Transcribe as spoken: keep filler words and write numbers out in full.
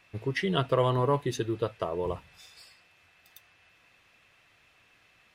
In cucina trovano Rocky seduto a tavola.